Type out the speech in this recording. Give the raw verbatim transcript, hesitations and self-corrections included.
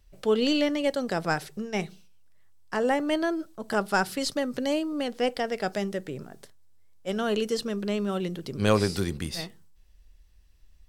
Πολλοί λένε για τον Καβάφη. Ναι. Αλλά εμένα ο Καβάφης με εμπνέει με δέκα με δεκαπέντε ποίηματα. Ενώ ο Ελίτης με εμπνέει με όλη του την πίση. Με όλη του την πίση. Ναι.